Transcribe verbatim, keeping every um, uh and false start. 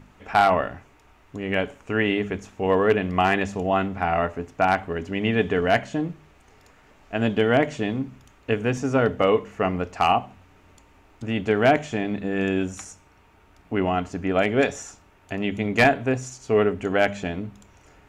power. We got three if it's forward and minus one power if it's backwards. We need a direction. And the direction, if this is our boat from the top, the direction is, we want it to be like this. And you can get this sort of direction